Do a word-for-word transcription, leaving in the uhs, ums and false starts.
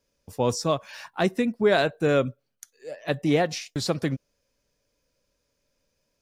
forth. So I think we're at the at the edge to something